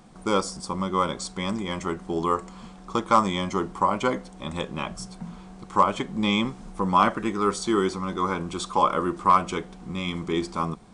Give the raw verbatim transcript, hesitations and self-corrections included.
this, and so I'm going to go ahead and expand the Android folder, click on the Android project, and hit next. The project name for my particular series, I'm going to go ahead and just call every project name based on the